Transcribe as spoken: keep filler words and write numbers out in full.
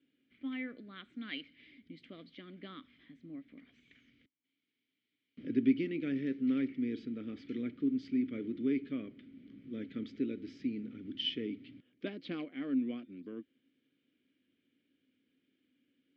fire last night. News twelve's John Goff has more for us. At the beginning, I had nightmares in the hospital. I couldn't sleep. I would wake up like I'm still at the scene. I would shake. That's how Aaron Rottenberg